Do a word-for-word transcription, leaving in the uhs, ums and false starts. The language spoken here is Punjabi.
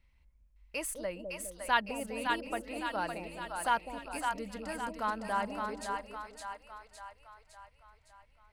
ਇਸ ਲਈ ਸਾਡੇ ਰੇਹੜੀ ਪਟਰੀ ਵਾਲੇ ਸਾਥੀ ਇਸ ਡਿਜੀਟਲ ਦੁਕਾਨਦਾਰੀ ਵਿੱਚ